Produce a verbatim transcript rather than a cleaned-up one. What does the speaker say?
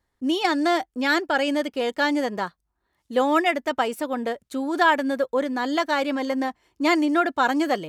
നീ അന്ന് ഞാൻ പറയുന്നത് കേൾക്കാഞ്ഞതെന്താ? ലോൺ എടുത്ത പൈസ കൊണ്ട് ചൂതാടുന്നത് ഒരു നല്ല കാര്യമല്ലെന്ന് ഞാൻ നിന്നോട് പറഞ്ഞതല്ലേ.